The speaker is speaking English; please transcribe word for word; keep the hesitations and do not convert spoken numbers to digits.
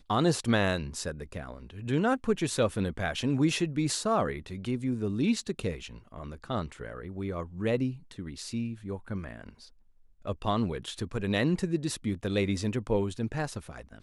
"Honest man," said the calender, "do not put yourself in a passion. We should be sorry to give you the least occasion. On the contrary, we are ready to receive your commands." Upon which, to put an end to the dispute, the ladies interposed and pacified them.